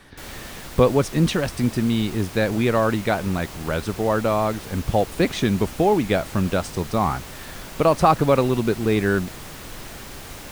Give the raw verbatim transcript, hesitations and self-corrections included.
But what's interesting to me is that we had already gotten like Reservoir Dogs and Pulp Fiction before we got From Dusk Till Dawn. But I'll talk about it a little bit later.